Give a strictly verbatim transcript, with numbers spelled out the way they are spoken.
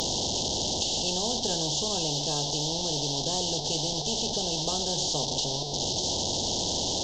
Inoltre non sono elencati i numeri di modello che identificano i bundle social.